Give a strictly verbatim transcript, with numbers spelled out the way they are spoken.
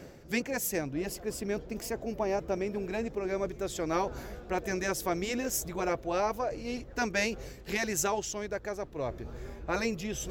vem crescendo e esse crescimento tem que ser acompanhado também de um grande programa habitacional para atender as famílias de Guarapuava e também realizar o sonho da casa própria. Além disso,